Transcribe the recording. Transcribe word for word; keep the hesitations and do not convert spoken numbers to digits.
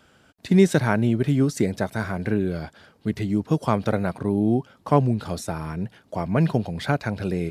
ที่นี่สถานีวิทยุเสียงจากทหารเรือวิทยุเพื่อความตระหนักรู้ข้อมูลข่าวสารความมั่นคงของชาติทางทะเล